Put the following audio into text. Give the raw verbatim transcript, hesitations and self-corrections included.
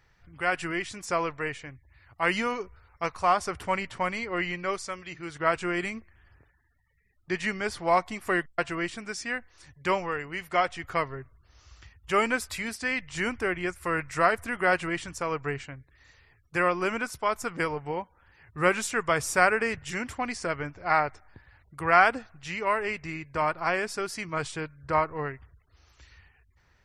graduation celebration. Are you a class of twenty twenty, or you know somebody who's graduating? Did you miss walking for your graduation this year? Don't worry, we've got you covered. Join us Tuesday, June thirtieth for a drive-through graduation celebration. There are limited spots available. Register by Saturday, June twenty-seventh at grad, G R A D, dot isocmasjid dot org.